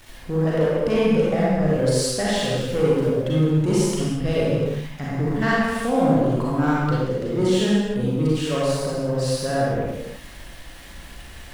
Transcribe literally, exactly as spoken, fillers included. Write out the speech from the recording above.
who had obtained the emperor's special favor during this campaign and who had formerly commanded the division in which Rostam was serving.